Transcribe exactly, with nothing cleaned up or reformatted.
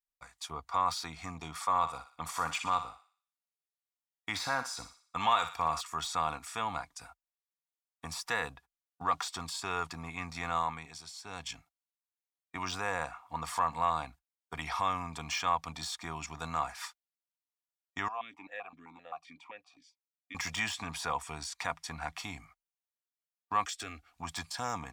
to a Parsi Hindu father and French mother. He's handsome and might have passed for a silent film actor. Instead, Ruxton served in the Indian Army as a surgeon. It was there, on the front line, that he honed and sharpened his skills with a knife. He arrived in Edinburgh in the nineteen twenties, introducing himself as Captain Hakim. Ruxton was determined